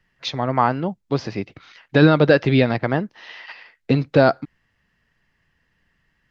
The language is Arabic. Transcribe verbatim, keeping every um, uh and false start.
مش معلومة عنه. بص يا سيدي، ده اللي انا بدأت بيه انا كمان. انت